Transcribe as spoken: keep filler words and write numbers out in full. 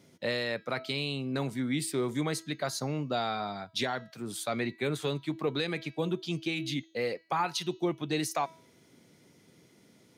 É, para quem não viu isso, eu vi uma explicação da, de árbitros americanos falando que o problema é que quando o Kincaid, é, parte do corpo dele está